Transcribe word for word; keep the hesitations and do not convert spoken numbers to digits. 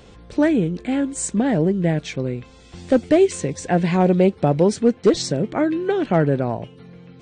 playing and smiling naturally. The basics of how to make bubbles with dish soap are not hard at all.